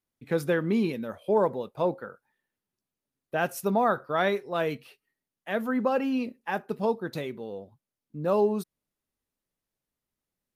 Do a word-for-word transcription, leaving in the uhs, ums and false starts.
because they're me and they're horrible at poker. That's the mark, right? Like everybody at the poker table knows